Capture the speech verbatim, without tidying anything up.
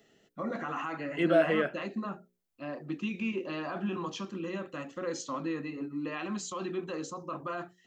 هقول لك على حاجه، ايه احنا بقى اللعيبه هي؟ بتاعتنا آه، بتيجي آه، قبل الماتشات اللي هي بتاعت فرق السعوديه دي، الاعلام السعودي بيبدا يصدر بقى